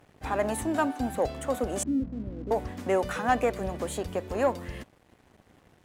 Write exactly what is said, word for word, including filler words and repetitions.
바람이 순간 풍속, 초속 이십 미터 내외로 매우 강하게 부는 곳이 있겠고요.